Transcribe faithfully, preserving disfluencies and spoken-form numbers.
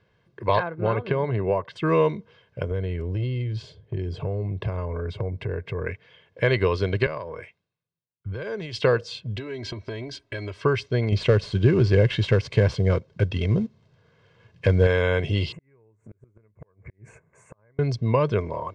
about want to kill him. He walks through them, and then he leaves his hometown or his home territory, and he goes into Galilee. Then he starts doing some things, and the first thing he starts to do is he actually starts casting out a demon, and then he heals, this is an important piece, Simon's mother-in-law.